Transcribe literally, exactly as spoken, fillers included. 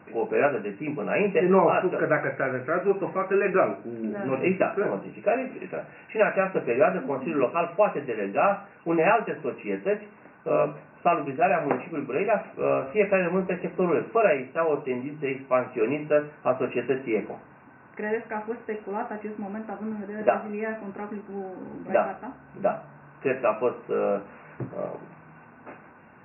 cu o perioadă de timp înainte. Nu, au spus că dacă se arestează, o să facă legal. Cu da. Exact, cu notificare. Și în această perioadă, Consiliul Local poate delega unei alte societăți uh, salubrizarea municipiului Brăila, uh, fiecare rămân pe sectorul, fără a exista o tendință expansionistă a societății ECO. Credeți că a fost speculat acest moment, având în vedere da. rezilierea contractului cu Brăila? Da, da. Cred că a fost... Uh, uh,